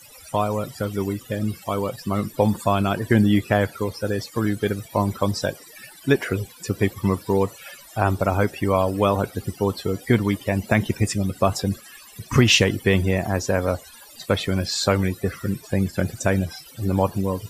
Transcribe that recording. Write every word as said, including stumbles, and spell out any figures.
fireworks over the weekend. Fireworks at the moment, bonfire night. If you're in the U K, of course, that is probably a bit of a foreign concept, literally, to people from abroad. Um, but I hope you are well. Hope looking forward to a good weekend. Thank you for hitting on the button. Appreciate you being here as ever, especially when there's so many different things to entertain us in the modern world.